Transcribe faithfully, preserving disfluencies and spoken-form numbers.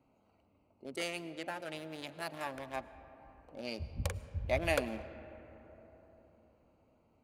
จริงๆกีตาร์ตัวนี้มีห้าทางนะครับนี่แก๊งหนึ่ง